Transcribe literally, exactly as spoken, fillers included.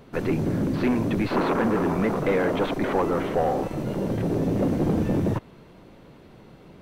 seeming to be suspended in mid-air just before their fall.